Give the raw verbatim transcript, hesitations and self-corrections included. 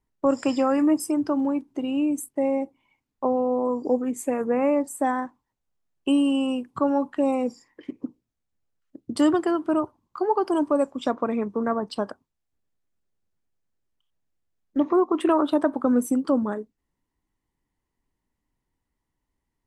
porque yo hoy me siento muy triste o, o viceversa. Y como que yo me quedo, pero ¿cómo que tú no puedes escuchar, por ejemplo, una bachata? No puedo escuchar una bachata porque me siento mal.